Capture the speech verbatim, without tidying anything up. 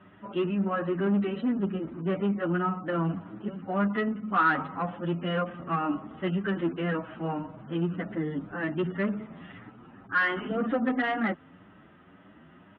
A B was regurgitation because that is one of the important part of repair of um, surgical repair of uh, A B septal uh, defects, and most of the time